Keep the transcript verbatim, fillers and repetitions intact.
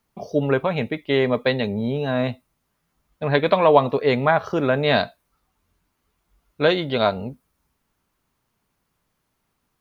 คุมเลยเพราะเห็นพี่เกมาเป็นอย่างนี้ไงยังไงก็ต้องระวังตัวเองมากขึ้นแล้วเนี่ยแล้วอีกอย่าง